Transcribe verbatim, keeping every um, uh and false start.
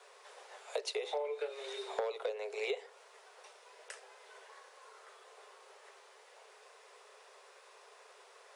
अच्छे होल करने के लिए होल करने के लिए